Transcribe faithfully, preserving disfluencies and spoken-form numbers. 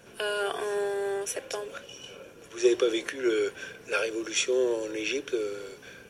euh, En septembre. Vous n'avez pas vécu le, la révolution en Égypte euh,